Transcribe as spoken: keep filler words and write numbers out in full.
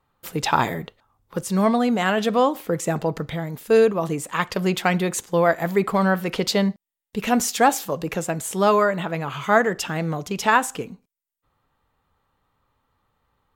tired. What's normally manageable, for example, preparing food while he's actively trying to explore every corner of the kitchen, becomes stressful because I'm slower and having a harder time multitasking.